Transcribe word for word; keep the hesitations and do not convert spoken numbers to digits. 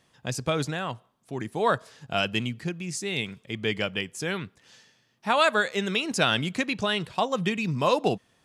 I suppose now, forty-four, uh, then you could be seeing a big update soon. However, in the meantime, you could be playing Call of Duty Mobile.